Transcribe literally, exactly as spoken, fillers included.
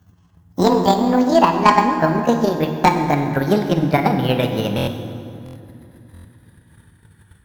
இன்றென்னுயிர் அல்லவன் கொங்கையை விட்டந்தன் துயில்கின்றன நீடையேனே.